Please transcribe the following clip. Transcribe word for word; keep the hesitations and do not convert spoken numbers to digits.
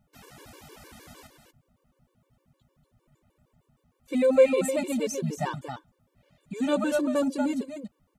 페어웨이 세 개를 씁니다. 유럽을 선방 중인